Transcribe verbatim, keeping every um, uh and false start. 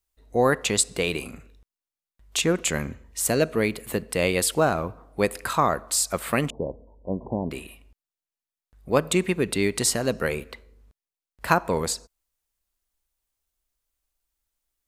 or just dating. Children celebrate the day as well with cards of friendship and candy. What do people do to celebrate? Couples